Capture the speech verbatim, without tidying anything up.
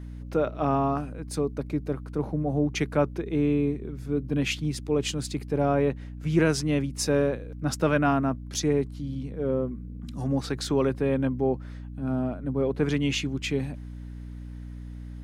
a co taky trochu mohou čekat i v dnešní společnosti, která je výrazně více nastavená na přijetí homosexuality nebo, nebo je otevřenější vůči